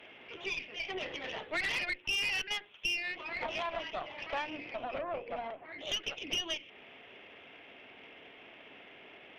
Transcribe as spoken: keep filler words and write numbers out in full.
We're not, we're scared. I'm not scared. So can you do it?